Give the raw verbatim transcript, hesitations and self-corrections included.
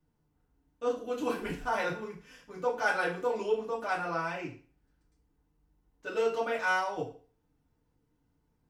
เออกูก็ช่วยไม่ได้แล้วมึงมึงต้องการอะไรมึงต้องรู้ว่ามึงต้องการอะไรจะเลิกก็ไม่เอา